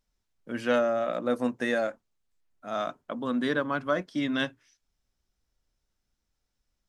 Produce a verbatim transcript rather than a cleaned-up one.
eu já levantei a, a, a bandeira, mas vai que, né?